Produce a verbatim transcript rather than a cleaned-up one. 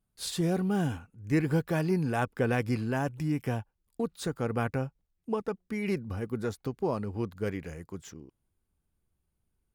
सेयरमा दीर्घकालीन लाभका लागि लादिएका उच्च करबाट म त पीडित भएको जस्तो पो अनुभूत गरिरहेको छु।